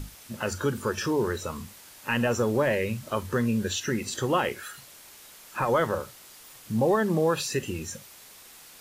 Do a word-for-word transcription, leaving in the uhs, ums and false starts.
as good for tourism and as a way of bringing the streets to life. However, more and more cities